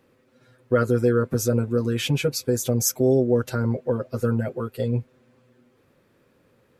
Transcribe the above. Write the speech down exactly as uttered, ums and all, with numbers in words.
Rather, they represented relationships based on school, wartime, or other networking.